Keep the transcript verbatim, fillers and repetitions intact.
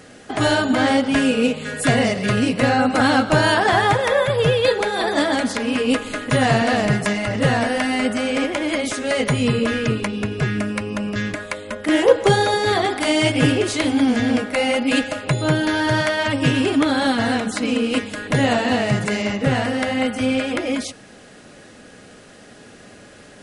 Pamari sari gama pahi mashi Raja Rajeshwari Kripakari Shankari pahi mashi Raja Rajeshwari